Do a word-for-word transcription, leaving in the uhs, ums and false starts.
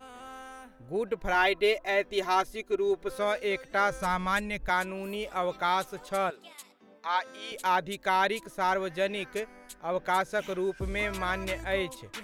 Good Friday ऐतिहासिक रूपसँ एकटा सामान्य कानूनी अवकाश छल आ ई आधिकारिक सार्वजनिक अवकाशक रूपमे मान्य अछि।